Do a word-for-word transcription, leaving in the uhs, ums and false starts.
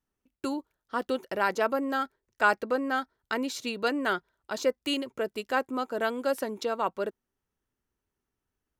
Two हातूंत राजाबन्ना, कातबन्ना आनी श्रीबन्ना अशे तीन प्रतिकात्मक रंग संच वापरतात.